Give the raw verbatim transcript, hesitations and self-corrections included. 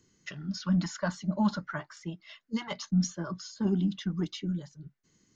when discussing orthopraxy limit themselves solely to ritualism.